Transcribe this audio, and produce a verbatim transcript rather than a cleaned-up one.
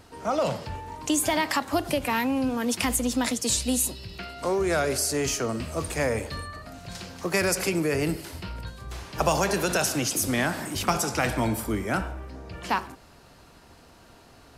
Hallo. Die ist leider kaputt gegangen und ich kann sie nicht mal richtig schließen. Oh ja, ich sehe schon. Okay. Okay, das kriegen wir hin. Aber heute wird das nichts mehr. Ich mache das gleich morgen früh, ja? Klar.